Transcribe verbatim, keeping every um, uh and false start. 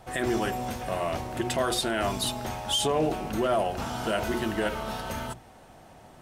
emulate uh, guitar sounds so well that we can get